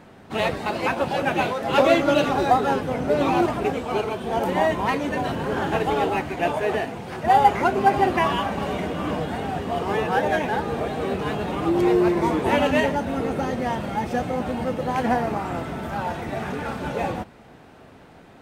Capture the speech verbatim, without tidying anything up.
Aisyah tuh untuk bertukar